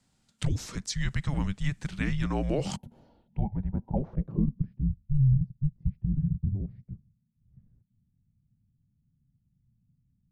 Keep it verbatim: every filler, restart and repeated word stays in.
Drauf hat es Übungen, und wenn man die der Reihe noch macht, tut man die betroffene Körperstelle immer ein bisschen stärker belasten.